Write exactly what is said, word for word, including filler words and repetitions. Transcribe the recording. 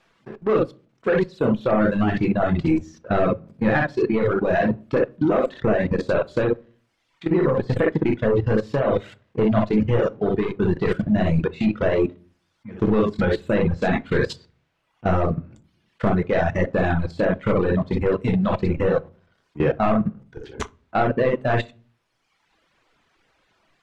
was great film star in the nineteen nineties, uh, you know, absolutely everywhere, and uh, loved playing herself. So Julia Roberts effectively played herself in Notting Hill, albeit with a different name, but she played, you know, the world's most famous actress, um, trying to get her head down and stay out of trouble in Notting Hill, in Notting Hill. Yeah. Um, uh, they, uh,